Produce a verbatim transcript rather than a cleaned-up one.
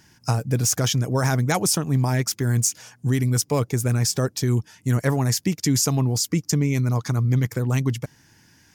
uh, the discussion that we're having. That was certainly my experience reading this book, is then I start to, you know, everyone I speak to, someone will speak to me and then I'll kind of mimic their language back.